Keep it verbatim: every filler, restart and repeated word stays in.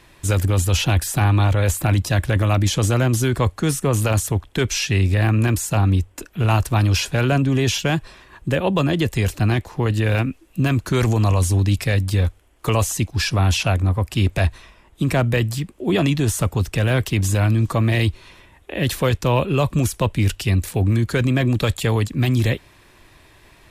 nemzetgazdaság számára, ezt állítják legalábbis az elemzők. A közgazdászok többsége nem számít látványos fellendülésre, de abban egyetértenek, hogy nem körvonalazódik egy klasszikus válságnak a képe. Inkább egy olyan időszakot kell elképzelnünk, amely egyfajta lakmuszpapírként fog működni, megmutatja, hogy mennyire